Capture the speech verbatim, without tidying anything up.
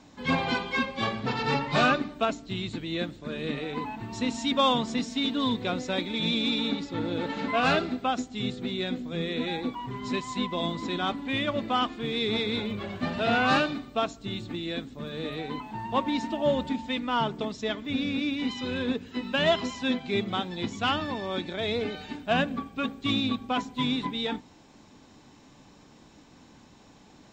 Un pastis bien frais, c'est si bon, c'est si doux quand ça glisse. Un pastis bien frais, c'est si bon, c'est l'apéro parfait. Un pastis bien frais, au bistrot tu fais mal ton service. Verse gaiement et sans regret, un petit pastis bien frais.